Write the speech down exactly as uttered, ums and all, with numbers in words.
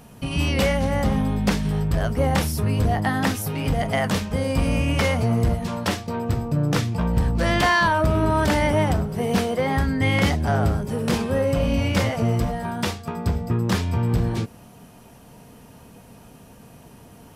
Yeah, love gets sweeter and sweeter every day. Yeah. Well, I wanna have it any other way. Yeah.